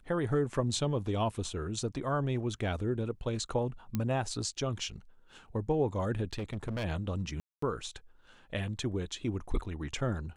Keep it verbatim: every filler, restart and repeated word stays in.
Harry heard from some of the officers that the army was gathered at a place called Manassas Junction, where Beauregard had taken command on June first, and to which he would quickly return.